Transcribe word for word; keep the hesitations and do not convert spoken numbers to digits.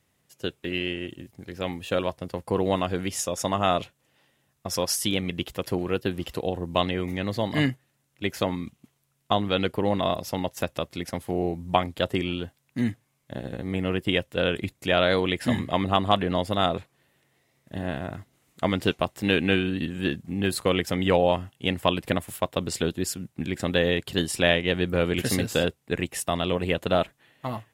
typ i liksom kölvattnet av corona, hur vissa såna här alltså semidiktatorer, typ Viktor Orbán i Ungern och sådana, mm. liksom använder corona som ett sätt att liksom få banka till mm. eh, minoriteter ytterligare och liksom, mm. ja men han hade ju någon sån här eh, ja men typ att nu, nu, nu ska liksom jag enfaldigt kunna få fatta beslut, vi, liksom det är krisläge, vi behöver liksom Precis. inte riksdagen eller vad det heter där. Ah.